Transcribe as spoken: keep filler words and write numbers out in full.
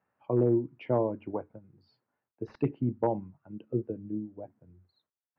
Hollow charge weapons, the sticky bomb and other new weapons.